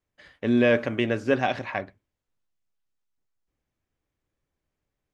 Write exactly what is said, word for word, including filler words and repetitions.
اللي كان بينزلها اخر حاجه.